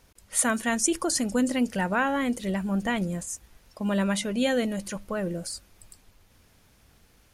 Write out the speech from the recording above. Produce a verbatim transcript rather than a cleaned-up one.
San Francisco se encuentra enclavada entre las montañas, como la mayoría de nuestros pueblos.